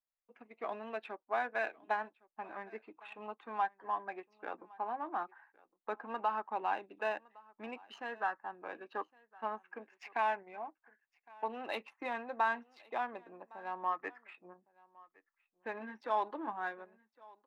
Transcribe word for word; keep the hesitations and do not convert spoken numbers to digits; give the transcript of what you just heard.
Tabii ki onun da çok var ve ben, hani, önceki kuşumla tüm vaktimi onunla geçiriyordum falan ama bakımı daha kolay. Bir de minik bir şey zaten, böyle, çok sana sıkıntı çıkarmıyor. Onun eksi yönünü ben hiç görmedim mesela muhabbet kuşunun. Senin hiç oldu mu hayvanın?